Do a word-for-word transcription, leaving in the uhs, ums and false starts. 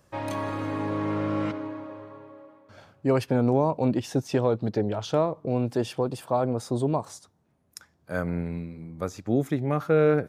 Jo, ich bin der Noah und ich sitze hier heute mit dem Jascha und ich wollte dich fragen, was du so machst. Ähm, was ich beruflich mache,